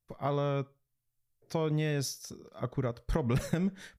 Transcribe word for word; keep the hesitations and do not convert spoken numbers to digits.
ale to nie jest akurat problem,